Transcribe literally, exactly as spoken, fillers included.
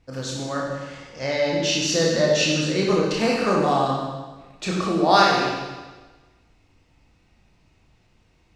with us more. And she said that she was able to take her mom to Kauai